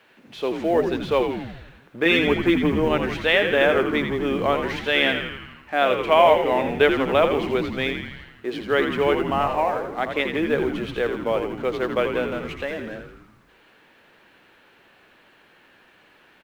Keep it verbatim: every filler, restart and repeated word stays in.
so forth. And so being with people who understand that, or people who understand how to talk on different levels with me, is a great joy to my heart. I can't do that with just everybody because everybody doesn't understand that.